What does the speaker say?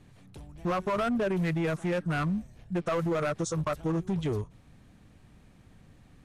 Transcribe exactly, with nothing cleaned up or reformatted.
Laporan dari media Vietnam, The Tau dua ratus empat puluh tujuh.